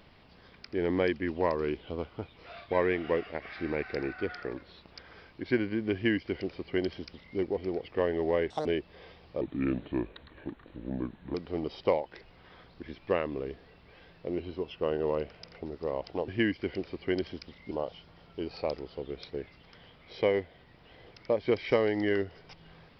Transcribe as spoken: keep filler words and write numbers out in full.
you know, maybe worry. Worrying won't actually make any difference. You see the, the huge difference between this is the, the, what's growing away from the, uh, the, from the stock, which is Bramley, and this is what's growing away from the graft. Not the huge difference between this is the much is saddles, obviously. So that's just showing you